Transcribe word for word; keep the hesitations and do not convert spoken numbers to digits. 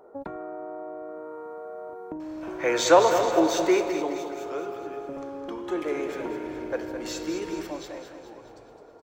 Hij zalft ons steeds in ons de vreugde toe te leven met het mysterie van zijn